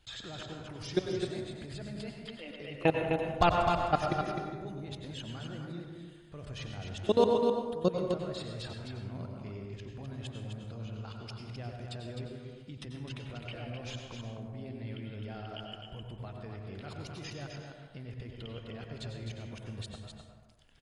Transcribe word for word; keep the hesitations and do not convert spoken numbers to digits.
las conclusiones, precisamente, eh, compartan son más de mil profesionales. Todo, todo, todo ese desafío, ¿no?, que supone en estos momentos la justicia a fecha de hoy, y tenemos que plantearnos, como bien he oído ya por tu parte, de que la justicia, en efecto, a fecha de hoy es una cuestión de Estado.